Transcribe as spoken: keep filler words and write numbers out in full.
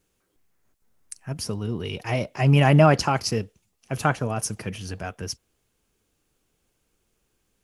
Absolutely. I, I mean, I know I talked to, I've talked to lots of coaches about this,